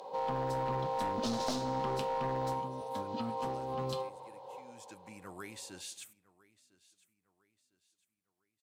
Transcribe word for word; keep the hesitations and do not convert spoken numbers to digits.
Get accused of being a racist.